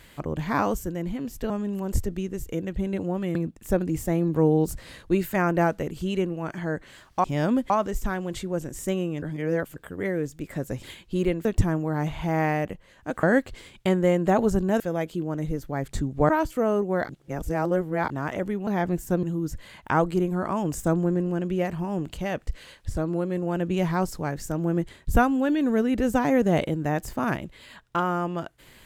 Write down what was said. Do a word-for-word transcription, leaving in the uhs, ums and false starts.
modeled house, and then him still I mean, wants to be this independent woman. Some of these same rules. We found out that he didn't want her all, him all this time when she wasn't singing and her there for career was because of, he didn't the time where I had a work, and then that was another feel like he wanted his wife to work. Crossroad where yes, I live out. Not everyone having someone who's out getting her own. Some women want to be at home kept. Some women want to be a housewife. Some women some women really desire that, and that's fine. Um